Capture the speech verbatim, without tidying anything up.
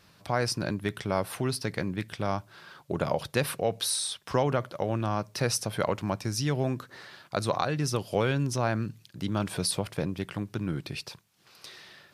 Python-Entwickler, Full-Stack-Entwickler oder auch DevOps, Product Owner, Tester für Automatisierung. Also all diese Rollen sein, die man für Softwareentwicklung benötigt.